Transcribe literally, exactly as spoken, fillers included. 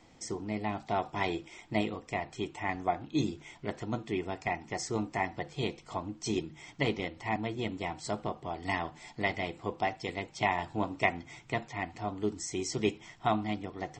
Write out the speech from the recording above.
สูงในลาวต่อไปในโอกาสที่ทานหวังอีรัฐมนตรีว่าการกระทรวงต่างประเทศของจีนได้เดินทางมาเยี่ยมยามสปป.ลาวและได้พบปะเจรจาร่วมกันกับท่านทองลุ่นศรีสุฤทธิ์รองนายกรัฐ